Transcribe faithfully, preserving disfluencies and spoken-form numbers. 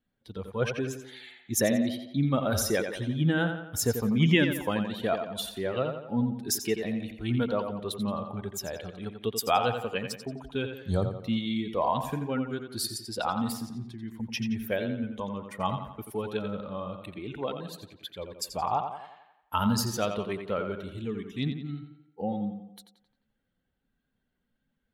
du davor stehst, ist eigentlich immer eine sehr cleane, sehr familienfreundliche Atmosphäre und es geht eigentlich primär darum, dass man eine gute Zeit hat. Ich habe da zwei Referenzpunkte, ja. die ich da anführen wollen würde. Das ist das eine ist das Interview von Jimmy Fallon mit Donald Trump, bevor der äh, gewählt worden ist. Da gibt es, glaube ich, zwei. Eines ist auch, da redet er über die Hillary Clinton und